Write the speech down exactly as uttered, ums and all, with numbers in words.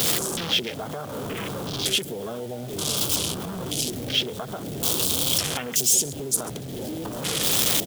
Should get back up. Should fall over. Should get back up. And it's as simple as that.